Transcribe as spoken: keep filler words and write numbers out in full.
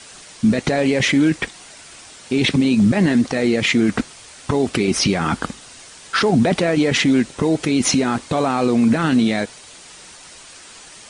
beteljesült, és még be nem teljesült proféciák. Sok beteljesült proféciát találunk Dániel